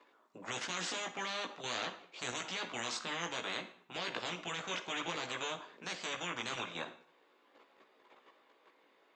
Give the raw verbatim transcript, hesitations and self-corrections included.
গ্ৰোফাৰ্ছৰ পৰা পোৱা শেহতীয়া পুৰস্কাৰৰ বাবে মই ধন পৰিশোধ কৰিব লাগিব নে সেইবোৰ বিনামূলীয়া?